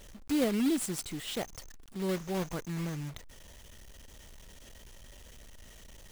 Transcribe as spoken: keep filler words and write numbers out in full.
"Dear Missus Touchett," Lord Warburton murmured.